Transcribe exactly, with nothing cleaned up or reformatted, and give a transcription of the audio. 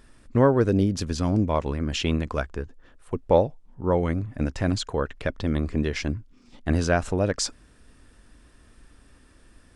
Nor were the needs of his own bodily machine neglected. Football, rowing, and the tennis court kept him in condition, and his athletics